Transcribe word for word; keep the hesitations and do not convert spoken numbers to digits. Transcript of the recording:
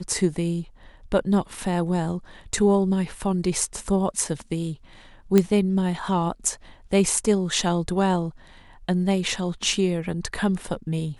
to thee, but not farewell to all my fondest thoughts of thee. Within my heart they still shall dwell, and they shall cheer and comfort me.